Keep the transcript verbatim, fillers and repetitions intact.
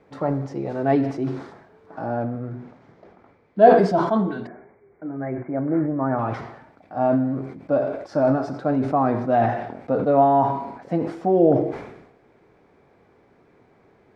twenty and an eighty. Um, no, it's one hundred and an eighty. I'm losing my eye. Um, but uh, and that's a twenty-five there. But there are, I think, four